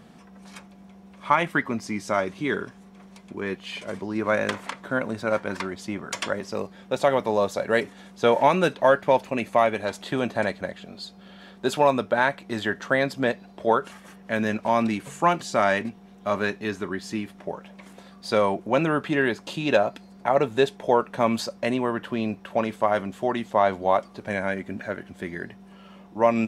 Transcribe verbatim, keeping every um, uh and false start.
high frequency side here, which I believe I have currently set up as a receiver, right? So let's talk about the low side, right? So on the R twelve twenty-five, it has two antenna connections. This one on the back is your transmit port, and then on the front side of it is the receive port. So when the repeater is keyed up, out of this port comes anywhere between twenty-five and forty-five watt, depending on how you can have it configured, run